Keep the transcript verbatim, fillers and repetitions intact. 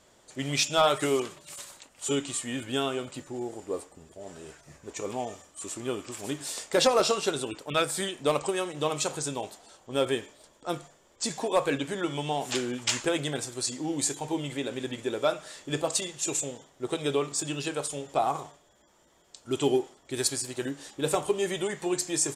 Une Mishnah que ceux qui suivent bien Yom Kippour doivent comprendre et naturellement se souvenir de tout ce qu'on dit. Kachar la change chez les Orites. On a vu dans la première, dans la Mishnah précédente, on avait un petit court rappel depuis le moment de, du Perek Gimel cette fois-ci, où il s'est trempé au mikvé, il a mis la big de Lavan, il est parti sur son, le Kohen Gadol, s'est dirigé vers son par, le taureau, qui était spécifique à lui. Il a fait un premier vidouille pour expier ses